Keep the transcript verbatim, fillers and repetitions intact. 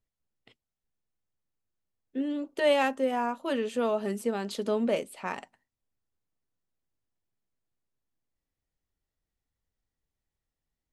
嗯，对呀，对呀，或者说我很喜欢吃东北菜。